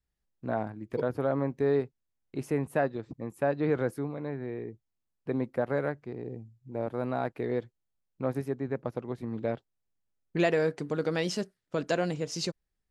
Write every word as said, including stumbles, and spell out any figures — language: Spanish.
Nada, literal solamente hice ensayos, ensayos y resúmenes de, de mi carrera que la verdad nada que ver. No sé si a ti te pasó algo similar. Claro, es que por lo que me dices, faltaron ejercicios